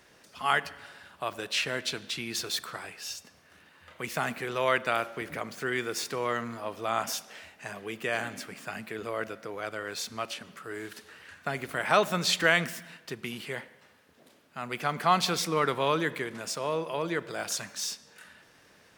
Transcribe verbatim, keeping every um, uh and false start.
part of the Church of Jesus Christ. We thank you, Lord, that we've come through the storm of last uh, weekend. We thank you, Lord, that the weather is much improved. Thank you for health and strength to be here. And we come conscious, Lord, of all your goodness, all, all your blessings.